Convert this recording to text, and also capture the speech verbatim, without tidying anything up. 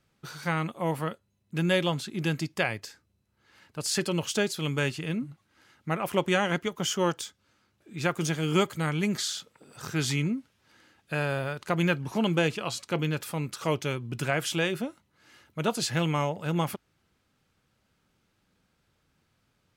gegaan over de Nederlandse identiteit. Dat zit er nog steeds wel een beetje in. Maar de afgelopen jaren heb je ook een soort, je zou kunnen zeggen, ruk naar links gezien. Uh, het kabinet begon een beetje als het kabinet van het grote bedrijfsleven. Maar dat is helemaal, helemaal